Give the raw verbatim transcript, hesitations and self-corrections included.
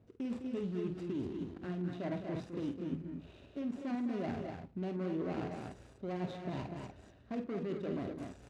is K U T. I'm Jennifer Staten. Insomnia, memory loss, flashbacks, hypervigilance,